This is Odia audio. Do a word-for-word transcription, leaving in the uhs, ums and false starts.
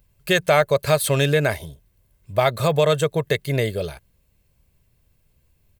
ଲୋକେ ତା' କଥା ଶୁଣିଲେ ନାହିଁ, ବାଘ ବରଜକୁ ଟେକି ନେଇଗଲା ।